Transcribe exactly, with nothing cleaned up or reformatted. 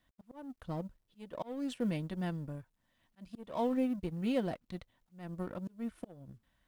Of one club he had always remained a member, and he had already been re-elected a member of the Reform.